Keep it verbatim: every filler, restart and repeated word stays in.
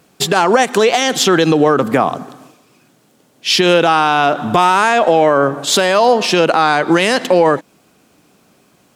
is directly answered in the Word of God. Should I buy or sell? Should I rent or